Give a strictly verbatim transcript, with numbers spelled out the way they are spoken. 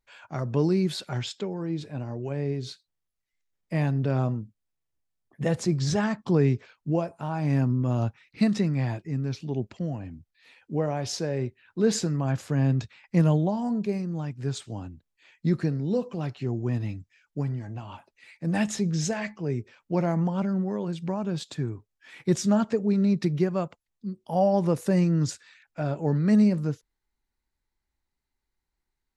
our beliefs, our stories, and our ways. And um, that's exactly what I am uh, hinting at in this little poem, where I say, listen, my friend, in a long game like this one, you can look like you're winning when you're not. And that's exactly what our modern world has brought us to. It's not that we need to give up all the things uh, or many of the